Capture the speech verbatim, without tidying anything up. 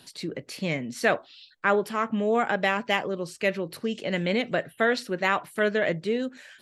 to attend. So I will talk more about that little schedule tweak in a minute, but first, without further ado,